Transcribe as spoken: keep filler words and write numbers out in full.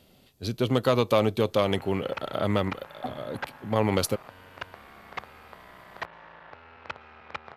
Ja sitten jos me katsotaan nyt jotain niin kuin M M maailmanmestaruutta,